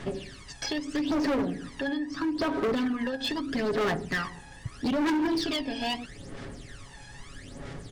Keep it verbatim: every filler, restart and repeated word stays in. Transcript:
스트레스 해소 또는 성적 오작물로 취급되어져 왔다. 이러한 현실에 대해